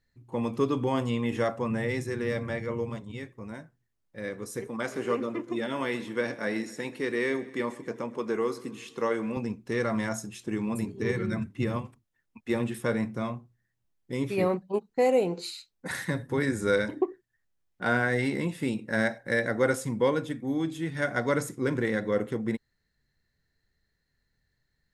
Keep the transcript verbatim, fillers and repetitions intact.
Como todo bom anime japonês, ele é megalomaníaco, né? É, você começa jogando peão, aí, de ver- aí sem querer o peão fica tão poderoso que destrói o mundo inteiro, ameaça destruir o mundo inteiro, né? Um Sim, peão, um peão diferentão. e é Enfim, um bem diferente. pois é. Aí, enfim, é, é, agora sim, bola de gude. re- Agora sim, lembrei agora o que eu